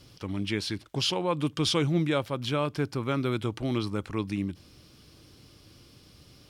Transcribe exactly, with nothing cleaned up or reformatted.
të mëngjesit. Kosova do të pësoj humbja afatgjatet të vendeve të punës dhe prodhimit.